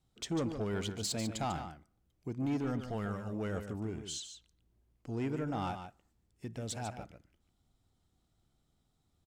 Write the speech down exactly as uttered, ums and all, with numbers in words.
two employers at the same time, with neither employer aware of the ruse. Believe it or not, it does happen.